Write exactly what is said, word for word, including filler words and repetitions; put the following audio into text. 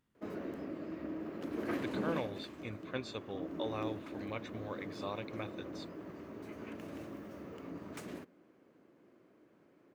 The kernels, in principle, allow for much more exotic methods.